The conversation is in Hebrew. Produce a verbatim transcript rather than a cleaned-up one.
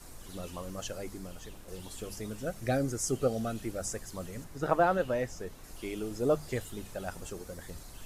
מהזמן ממה שראיתי מאנשים אחרים שעושים את זה, גם אם זה סופר רומנטי והסקס מדהים, וזו חוויה מבאסת, כאילו זה לא כיף להתקלח בשירותי נכים.